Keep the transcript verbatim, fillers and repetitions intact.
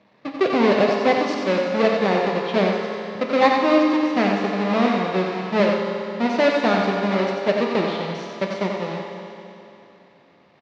If the ear or stethoscope be applied to the chest, the characteristic signs of pneumonia will be heard, nasal sounds of the most supplications, et cetera.